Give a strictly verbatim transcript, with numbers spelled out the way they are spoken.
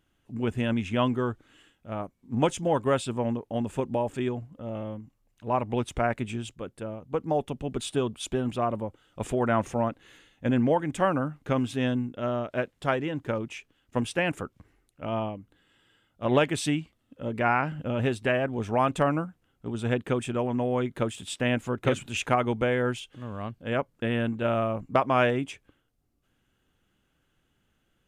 with him. He's younger, uh, much more aggressive on the on the football field. Uh, a lot of blitz packages, but uh, but multiple, but still spins out of a, a four-down front. And then Morgan Turner comes in uh, at tight end coach from Stanford. Um, a legacy uh, guy. Uh, his dad was Ron Turner, who was the head coach at Illinois, coached at Stanford, coached yep. with the Chicago Bears. Oh, Ron. Yep, and uh, about my age.